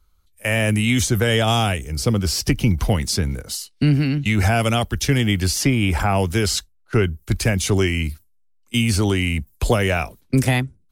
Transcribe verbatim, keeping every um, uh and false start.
and the use of A I and some of the sticking points in this, mm-hmm. you have an opportunity to see how this could potentially easily play out. Okay.